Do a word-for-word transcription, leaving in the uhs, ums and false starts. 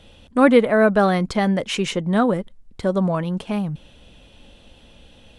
nor did Arabella intend that she should know it till the morning came.